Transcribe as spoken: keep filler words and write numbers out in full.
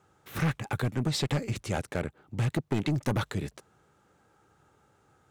پھرٹھ! اگر نہٕ بہٕ سیٹھاہ احتیاط کرٕ بہٕ ہیکہٕ پینٹنگ تباہ کٔرتھ۔